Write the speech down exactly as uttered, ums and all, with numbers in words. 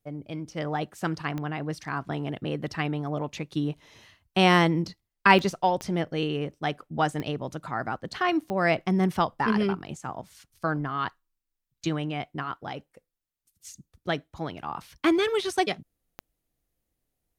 and into like sometime when I was traveling, and it made the timing a little tricky. And I just ultimately like wasn't able to carve out the time for it, and then felt bad mm-hmm. about myself for not doing it, not like like pulling it off. And then was just like, yeah.